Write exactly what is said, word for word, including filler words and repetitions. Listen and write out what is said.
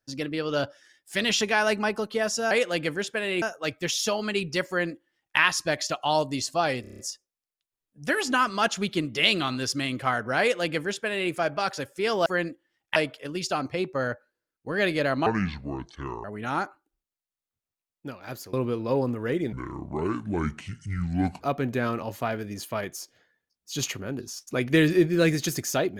is going to be able to finish a guy like Michael Chiesa, right? Like if you're spending, like there's so many different aspects to all of these fights. There's not much we can ding on this main card, right? Like if you're spending eighty-five bucks, I feel like, for, like at least on paper, we're going to get our money's worth here. Are we not? No, absolutely. A little bit low on the rating there, right? Like you look up and down all five of these fights. It's just tremendous. Like there's it, like it's just excitement.